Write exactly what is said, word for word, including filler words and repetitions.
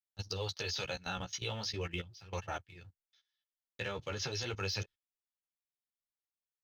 unas dos, tres horas nada más, íbamos y volvíamos, algo rápido. Pero por eso a veces los profesores